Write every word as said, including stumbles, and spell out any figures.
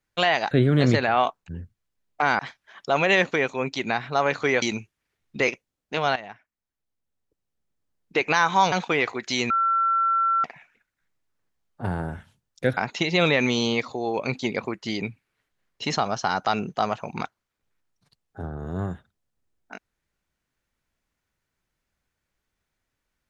แรกอ่ะเคยที่โรงเรียนมีแล้วเสร็จแล้วอ่าเราไม่ได้ไปคุยกับครูอังกฤษนะเราไปคุยกับจีนเด็กเรียกว่าอะไรอ่ะเด็กหน้าห้องนั่งคุยกับครูจีนอ่าก็อ่ะที่ที่โรงเรียนมีครูอังกฤษกับครูจีนที่สอนภาษาตอนตอนประถมอ่ะอ่า